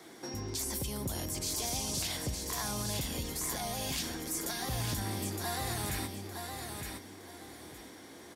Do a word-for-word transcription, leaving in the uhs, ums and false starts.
Just a few words exchanged. I wanna hear you say it's mine, mine.